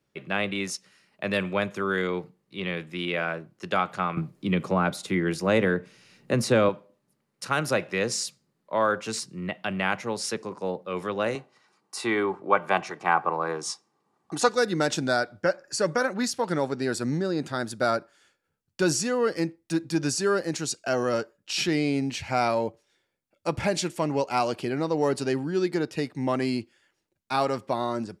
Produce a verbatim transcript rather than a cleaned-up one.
late nineties, and then went through, you know, the uh, the dot-com, you know, collapse two years later. And so times like this are just a natural cyclical overlay to what venture capital is. I'm so glad you mentioned that. So Bennett, we've spoken over the years a million times about, does zero in, do, do the zero interest era change how a pension fund will allocate? In other words, are they really going to take money out of bonds,